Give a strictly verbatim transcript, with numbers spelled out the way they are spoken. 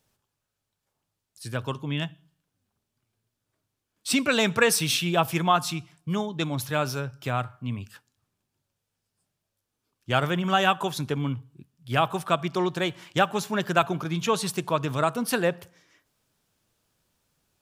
Sunteți de acord cu mine? Simplele impresii și afirmații nu demonstrează chiar nimic. Iar venim la Iacov, suntem în Iacov, capitolul trei. Iacov spune că dacă un credincios este cu adevărat înțelept,